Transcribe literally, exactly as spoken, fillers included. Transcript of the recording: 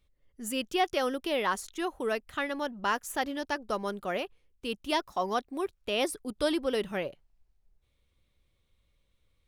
যেতিয়া তেওঁলোকে ৰাষ্ট্ৰীয় সুৰক্ষাৰ নামত বাক স্বাধীনতাক দমন কৰে তেতিয়া খঙত মোৰ তেজ উতলিবলৈ ধৰে।